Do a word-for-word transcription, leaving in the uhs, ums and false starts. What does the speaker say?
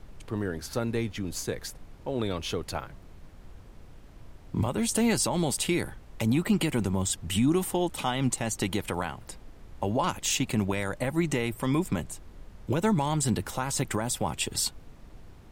Premiering Sunday, June sixth, only on Showtime. Mother's Day is almost here, and you can get her the most beautiful, time-tested gift around. A watch she can wear every day from Movement. Whether mom's into classic dress watches,